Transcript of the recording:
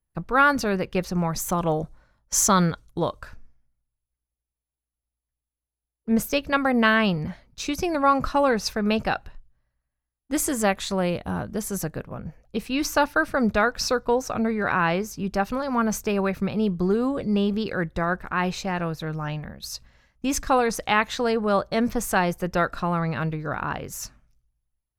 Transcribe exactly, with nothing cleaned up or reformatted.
a bronzer that gives a more subtle sun look. Mistake number nine, choosing the wrong colors for makeup. This is actually, uh, this is a good one. If you suffer from dark circles under your eyes, you definitely want to stay away from any blue, navy, or dark eyeshadows or liners. These colors actually will emphasize the dark coloring under your eyes.